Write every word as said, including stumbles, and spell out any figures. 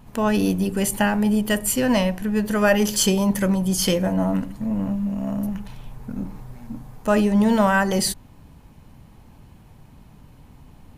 Poi di questa meditazione proprio trovare il centro, mi dicevano. Mm, poi ognuno ha le sue